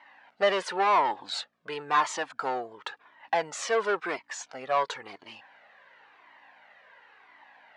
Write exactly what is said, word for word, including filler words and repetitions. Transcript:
Let its walls be massive gold and silver bricks laid alternately.